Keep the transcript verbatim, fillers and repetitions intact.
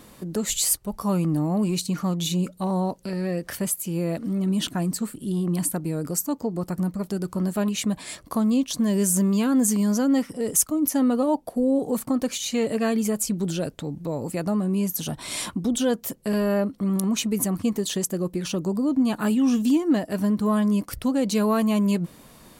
dość spokojną, jeśli chodzi o kwestie mieszkańców i miasta Białegostoku, bo tak naprawdę dokonywaliśmy koniecznych zmian związanych z końcem roku w kontekście realizacji budżetu, bo wiadomym jest, że budżet musi być zamknięty trzydziestego pierwszego grudnia, a już wiemy ewentualnie, które działania nie